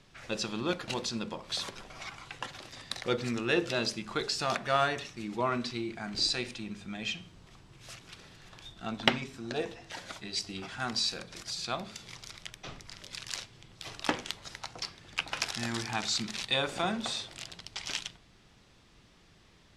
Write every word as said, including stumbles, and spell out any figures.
Let's have a look at what's in the box. Opening the lid, there's the quick start guide, the warranty and safety information. Underneath the lid is the handset itself. There we have some earphones.